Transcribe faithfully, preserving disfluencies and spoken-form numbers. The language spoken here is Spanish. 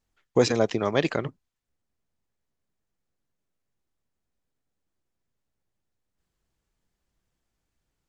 Pues en Latinoamérica, ¿no?